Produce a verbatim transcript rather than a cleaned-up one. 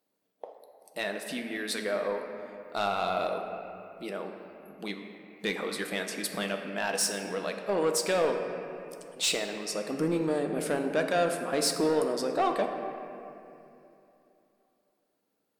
And a few years ago, uh, you know, we big Hozier fans, he was playing up in Madison, we're like, oh, let's go. And Shannon was like, I'm bringing my, my friend Becca from high school, and I was like, oh, okay.